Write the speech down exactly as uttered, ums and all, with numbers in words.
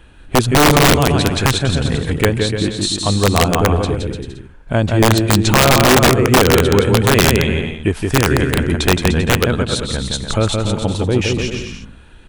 His whole life is a testimony against its unreliability, and his entire later years were in vain if theory can be taken in evidence against personal observation.